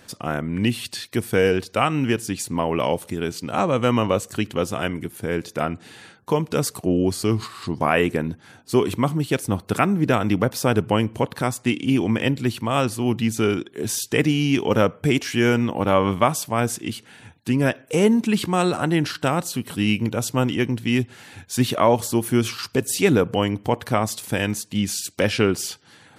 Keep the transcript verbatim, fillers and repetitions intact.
einem nicht gefällt, dann wird sich's Maul aufgerissen. Aber wenn man was kriegt, was einem gefällt, dann kommt das große Schweigen. So, ich mache mich jetzt noch dran wieder an die Webseite boing podcast punkt de, um endlich mal so diese Steady oder Patreon oder was weiß ich Dinger endlich mal an den Start zu kriegen, dass man irgendwie sich auch so für spezielle Boing Podcast Fans die Specials